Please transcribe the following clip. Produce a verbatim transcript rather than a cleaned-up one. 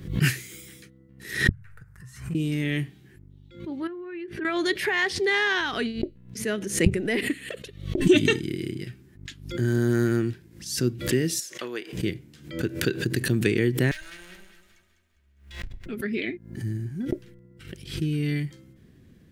Put this here. Well, where will you throw the trash now? Oh, you still have the sink in there. yeah, yeah, yeah. Um. So this. Oh wait, here. Put put put the conveyor down. Over here. Uh-huh. Right here.